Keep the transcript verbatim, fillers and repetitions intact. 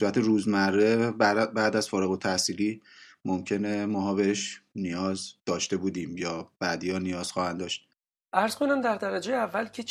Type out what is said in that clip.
صورت روزمره بعد از فارغ التحصیلی ممکنه ماها بهش نیاز داشته بودیم یا بعدیا نیاز خواهند داشت. عرض کنم در درجه اول که